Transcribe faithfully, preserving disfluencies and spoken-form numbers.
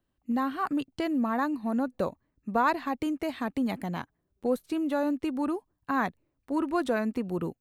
ᱱᱟᱦᱟᱜ ᱢᱤᱫᱴᱟᱝ ᱢᱟᱲᱟᱝ ᱦᱚᱱᱚᱛ ᱫᱚ ᱵᱟᱨ ᱦᱟᱹᱴᱤᱧ ᱛᱮ ᱦᱟᱹᱴᱤᱧ ᱟᱠᱟᱱᱟ ᱺ ᱯᱚᱪᱷᱤᱢ ᱡᱚᱭᱚᱱᱛᱤ ᱵᱩᱨᱩ ᱟᱨ ᱯᱩᱨᱵᱚ ᱡᱚᱭᱚᱱᱛᱤ ᱵᱩᱨᱩ ᱾